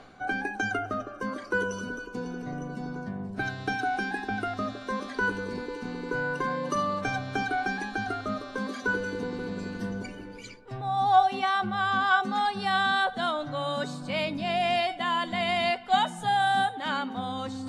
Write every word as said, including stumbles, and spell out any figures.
Moja mamo, jadą goście niedaleko, są na moście.